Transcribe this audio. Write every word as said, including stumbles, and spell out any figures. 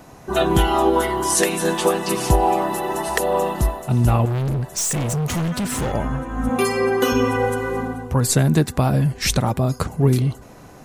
And now in season twenty-four. And now in season twenty-four. Presented by Strabag Real.